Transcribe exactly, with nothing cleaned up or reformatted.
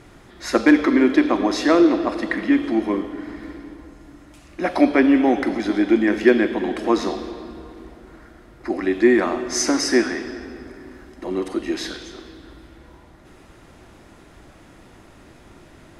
sa belle communauté paroissiale, en particulier pour euh, l'accompagnement que vous avez donné à Vianney pendant trois ans, pour l'aider à s'insérer dans notre diocèse.